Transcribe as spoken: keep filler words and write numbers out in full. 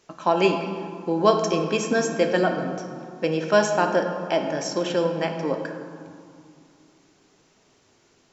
a colleague who worked in business development when he first started at the social network.